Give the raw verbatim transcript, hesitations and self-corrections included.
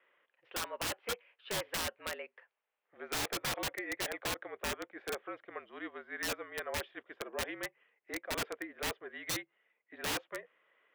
इस्लामाबाद से शहजाद मलिक। वज़ारत दाखिला के एक एहलकार के मुताबिक इस रेफरेंस की मंजूरी वज़ीर आज़म मियां नवाज शरीफ की सरबराही में एक आला सतही इजलास में दी गई। इजलास में